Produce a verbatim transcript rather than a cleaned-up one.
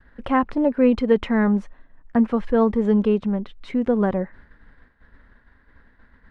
The captain agreed to the terms and fulfilled his engagement to the letter.